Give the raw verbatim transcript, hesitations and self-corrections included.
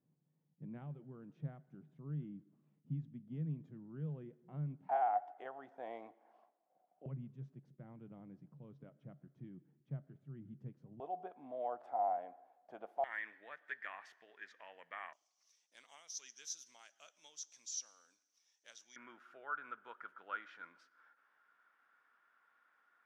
And now that we're in chapter three, he's beginning to really unpack everything, what he just expounded on as he closed out chapter two. Chapter three, he takes a little bit more time to define what the gospel is all about. And honestly, this is my utmost concern as we move forward in the book of Galatians.